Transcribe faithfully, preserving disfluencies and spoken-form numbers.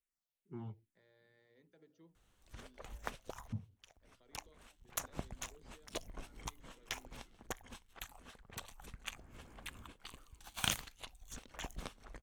مم. آه، انت بتشوف ال- الخريطة بتلاقي ان روسيا وامريكا قريبين من بعض.